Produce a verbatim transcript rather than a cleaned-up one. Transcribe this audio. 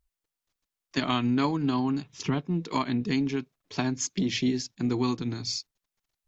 There are no known threatened or endangered plant species in the wilderness.